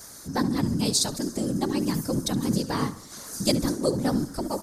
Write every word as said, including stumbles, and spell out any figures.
ban hành ngày sáu tháng tư năm hai nghìn không trăm hai mươi ba, danh thắng Bửu Long không bộc